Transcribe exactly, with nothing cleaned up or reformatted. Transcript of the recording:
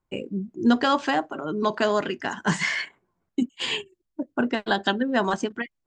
eh, no quedó fea, pero no quedó rica. Porque la carne de mi mamá siempre